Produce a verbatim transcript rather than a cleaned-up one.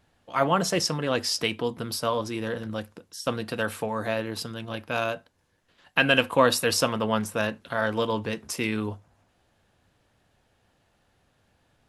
I want to say somebody like stapled themselves either in like something to their forehead or something like that. And then of course there's some of the ones that are a little bit too